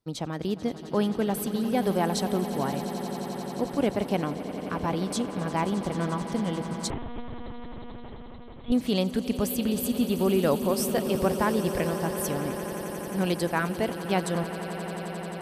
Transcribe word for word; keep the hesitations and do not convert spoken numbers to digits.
a Madrid o in quella Siviglia dove ha lasciato il cuore. Oppure, perché no, a Parigi, magari in treno notte nelle cucce. Infine in tutti i possibili siti di voli low cost e portali di prenotazione. Noleggio camper, viaggio notturno.